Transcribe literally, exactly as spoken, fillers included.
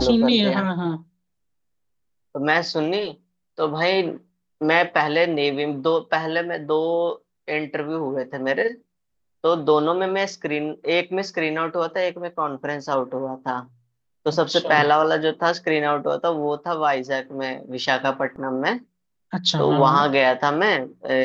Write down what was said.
Follow Sunni करते है, हैं। हाँ हाँ। तो मैं सुन्नी। तो भाई मैं पहले नेवी में दो पहले मैं दो इंटरव्यू हुए थे मेरे। तो दोनों में मैं स्क्रीन एक में स्क्रीन आउट हुआ था, एक में कॉन्फ्रेंस आउट हुआ था। तो सबसे अच्छा पहला वाला जो था स्क्रीन आउट हुआ था वो था वाइजैक में, विशाखापट्टनम में। अच्छा। तो हाँ हाँ। वहां गया था मैं।